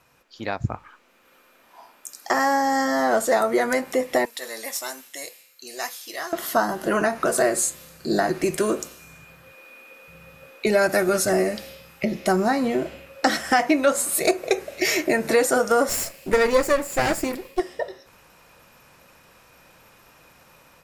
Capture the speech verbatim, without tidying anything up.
Jirafa. Ah, o sea, obviamente está entre el elefante y la jirafa, pero una cosa es la altitud y la otra cosa es el tamaño. Ay, no sé. Entre esos dos debería ser fácil.